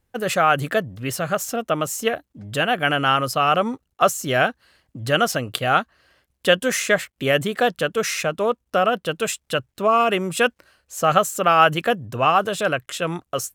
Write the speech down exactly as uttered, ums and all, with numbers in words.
एकादशाधिकद्विसहस्रतमस्य जनगणनानुसारम् अस्य जनसंख्या चतुष्षष्ट्यधिकचतुश्शतोत्तरचतुश्चत्वारिंशत्सहस्राधिकद्वादशलक्षम् अस्ति।